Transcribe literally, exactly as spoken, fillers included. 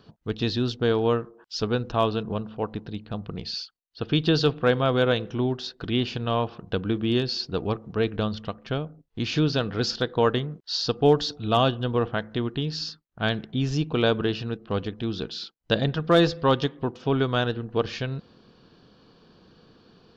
which is used by over seven thousand one hundred forty-three companies. So features of Primavera includes creation of W B S, the work breakdown structure, issues and risk recording, supports large number of activities, and easy collaboration with project users. The Enterprise Project Portfolio Management version